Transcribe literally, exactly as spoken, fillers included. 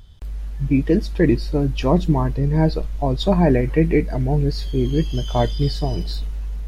Beatles producer George Martin has also highlighted it among his favorite McCartney songs.